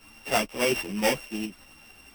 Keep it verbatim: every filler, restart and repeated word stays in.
translation mostly